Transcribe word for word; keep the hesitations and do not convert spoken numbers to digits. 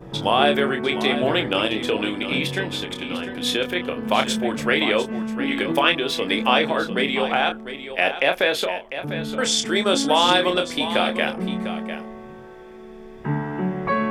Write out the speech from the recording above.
Live every weekday morning, nine until noon Eastern, six to nine Pacific on Fox Sports Radio. You can find us on the iHeartRadio app at F S R, or stream us live on the Peacock app.